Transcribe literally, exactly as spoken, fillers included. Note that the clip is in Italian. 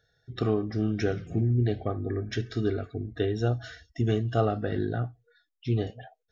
L'altro giunge al culmine quando l'oggetto della contesa diventa la bella Ginevra.